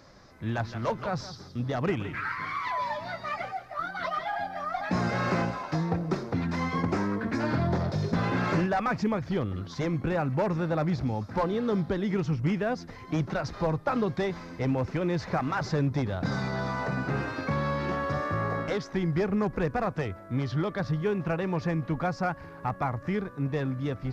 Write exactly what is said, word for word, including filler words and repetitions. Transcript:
Las locas de abril. La máxima acción, siempre al borde del abismo, poniendo en peligro sus vidas y transportándote emociones jamás sentidas. Este invierno prepárate, mis locas y yo entraremos en tu casa a partir del dieciséis.